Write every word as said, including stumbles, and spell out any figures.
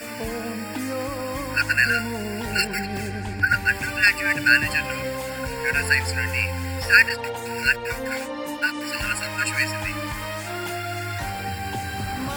Graduate మేనేజర్ను data science నుండి statistics నాకు చాలా సంతోషం వేసింది.